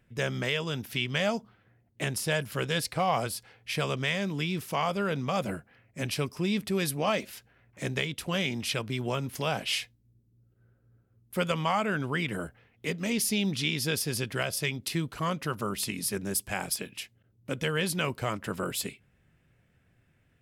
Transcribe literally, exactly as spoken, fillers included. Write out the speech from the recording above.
them male and female, and said, For this cause shall a man leave father and mother, and shall cleave to his wife, and they twain shall be one flesh. For the modern reader, it may seem Jesus is addressing two controversies in this passage, but there is no controversy.